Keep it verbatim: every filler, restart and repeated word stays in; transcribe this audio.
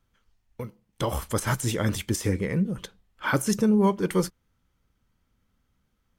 Und doch, was hat sich eigentlich bisher geändert? Hat sich denn überhaupt etwas